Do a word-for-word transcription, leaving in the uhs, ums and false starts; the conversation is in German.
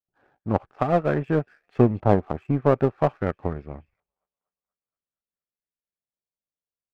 noch zahlreiche, zum Teil verschieferte Fachwerkhäuser.